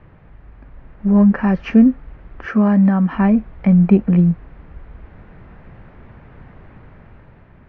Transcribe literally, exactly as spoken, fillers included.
Wong Kah-chun, Chua Nam Hai and Dick Lee.